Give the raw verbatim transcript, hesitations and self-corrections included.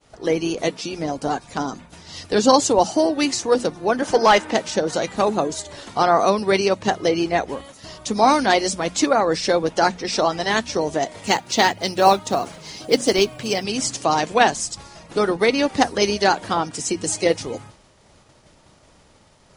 lady at gmail dot com. There's also a whole week's worth of wonderful live pet shows I co-host on our own Radio Pet Lady network. Tomorrow night is my two-hour show with Doctor Shaw and the Natural Vet, Cat Chat and Dog Talk. It's at eight p.m. East, five West. Go to radio pet lady dot com to see the schedule.